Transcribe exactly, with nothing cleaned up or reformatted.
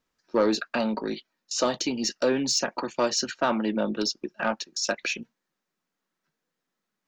grows angry, citing his own sacrifice of family members without exception.